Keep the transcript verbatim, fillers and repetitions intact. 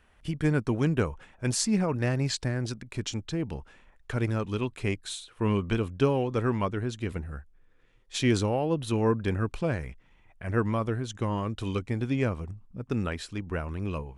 Peep in at the window and see how Nanny stands at the kitchen table, cutting out little cakes from a bit of dough that her mother has given her. She is all absorbed in her play, and her mother has gone to look into the oven at the nicely browning loaves.